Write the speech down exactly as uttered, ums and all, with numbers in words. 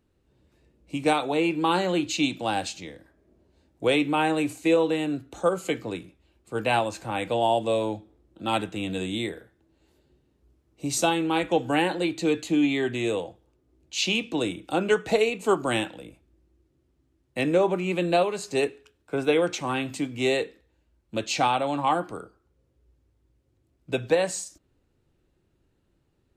He got Wade Miley cheap last year. Wade Miley filled in perfectly for Dallas Keuchel, although not at the end of the year. He signed Michael Brantley to a two-year deal. Cheaply, underpaid for Brantley. And nobody even noticed it because they were trying to get Machado and Harper. The best